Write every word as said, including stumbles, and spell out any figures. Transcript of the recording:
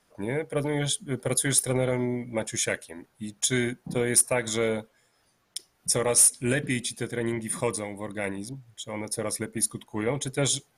nie? Pracujesz, pracujesz z trenerem Maciusiakiem. I czy to jest tak, że coraz lepiej ci te treningi wchodzą w organizm, czy one coraz lepiej skutkują, czy też